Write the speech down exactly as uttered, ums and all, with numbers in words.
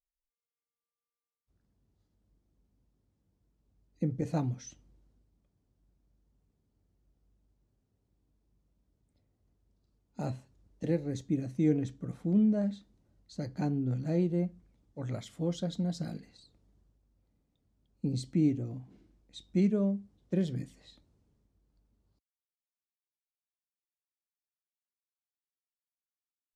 Empezamos. Haz tres respiraciones profundas, sacando el aire por las fosas nasales. Inspiro, expiro tres veces.